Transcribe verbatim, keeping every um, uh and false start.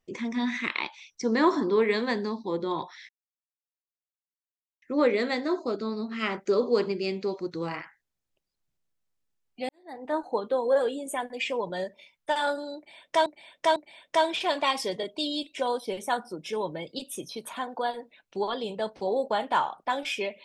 看看海，就没有很多人文的活动。如果人文的活动的话，德国那边多不多啊？人文的活动，我有印象的是我们刚刚刚刚上大学的第一周，学校组织我们一起去参观柏林的博物馆岛。当时